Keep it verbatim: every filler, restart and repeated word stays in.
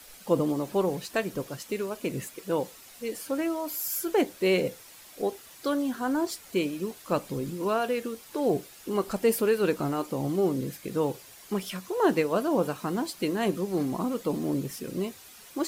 子供のフォローをしたりとかしてるわけですけど、でそれをすべて夫に話しているかと言われると、まあ家庭それぞれかなとは思うんですけど、まあひゃくまでわざわざ話してない部分もあると思うんですよね。もし